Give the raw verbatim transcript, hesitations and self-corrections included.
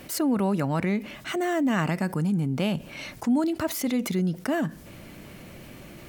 팝송으로 영어를 하나하나 알아가곤 했는데 굿모닝 팝스를 들으니까